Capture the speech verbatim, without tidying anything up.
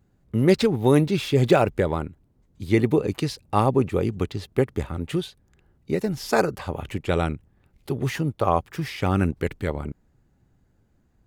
مےٚ چھ وٲنجہ شہجار پیوان ییٚلہ بہٕ أکس آبہٕ جۄیہ بٔٹھس پیٹھ بیہان چھس ییٚتین سرد ہوا چھ چلان تہٕ وشُن تاپھ چھ شانن پیٹھ پیوان۔